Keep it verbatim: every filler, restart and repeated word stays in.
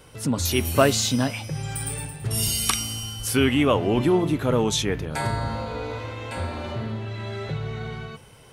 いつも失敗しない。次はお行儀から教えてやる。